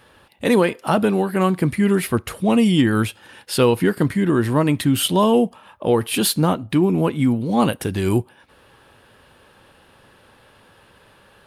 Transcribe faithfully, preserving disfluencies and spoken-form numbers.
Anyway, I've been working on computers for twenty years, so if your computer is running too slow or it's just not doing what you want it to do,